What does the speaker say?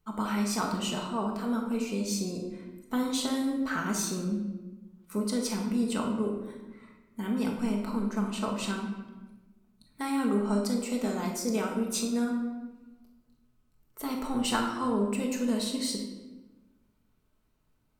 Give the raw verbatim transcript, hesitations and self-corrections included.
宝宝还小的时候，他们会学习翻身、爬行、扶着墙壁走路，难免会碰撞受伤。那要如何正确的来治疗淤青呢？在碰伤后，最初的事实